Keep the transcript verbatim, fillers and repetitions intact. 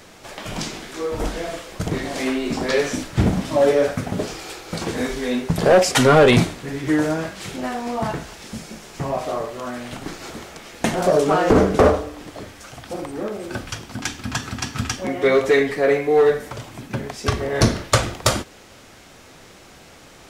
Here's me, this. Oh yeah. There's me. That's nutty. Did you hear that? No, what? Oh, I thought it was raining. I thought it was raining. Built-in cutting board. Never seen that.